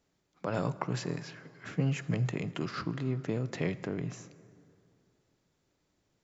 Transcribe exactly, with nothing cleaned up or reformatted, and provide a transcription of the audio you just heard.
But crosses French maintained into truly Vail territories.